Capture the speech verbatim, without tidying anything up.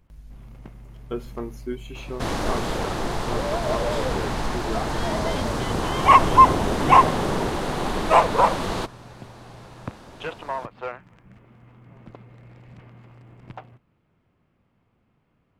Als französischer Staatssekretär Just a moment, sir.